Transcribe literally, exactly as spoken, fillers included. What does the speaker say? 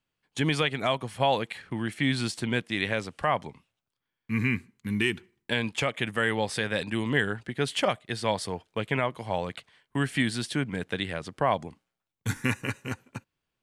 Jimmy's like an alcoholic who refuses to admit that he has a problem. Mm-hmm. Indeed. And Chuck could very well say that into a mirror because Chuck is also like an alcoholic who refuses to admit that he has a problem.